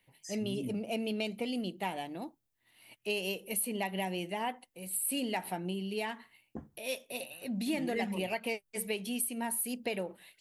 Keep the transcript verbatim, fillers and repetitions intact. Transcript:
en mi, Sí, en, en mi mente limitada, ¿no? Eh, eh, sin la gravedad, eh, sin la familia, eh, eh, viendo la lejos. Tierra que es bellísima, sí, pero